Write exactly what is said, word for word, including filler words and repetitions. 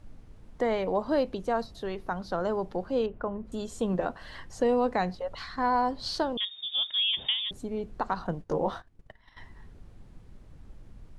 对，我会比较属于防守类，我不会攻击性的，所以我感觉他胜的几率大很多。